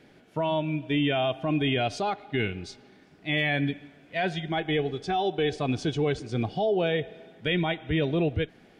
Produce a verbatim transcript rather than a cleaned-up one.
from the, uh, from the uh, sock goons. And as you might be able to tell based on the situations in the hallway, they might be a little bit